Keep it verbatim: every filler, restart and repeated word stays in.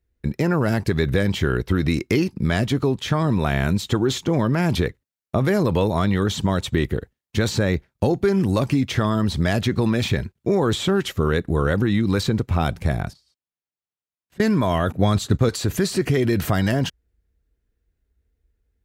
An interactive adventure through the eight magical charm lands to restore magic. Available on your smart speaker. Just say, "Open Lucky Charms Magical Mission," or search for it wherever you listen to podcasts. Finmark wants to put sophisticated financial